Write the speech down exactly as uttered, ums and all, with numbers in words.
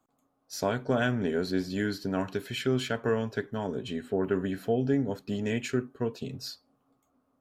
Cycloamnios is used in artificial chaperone technology for the refolding of denatured proteins.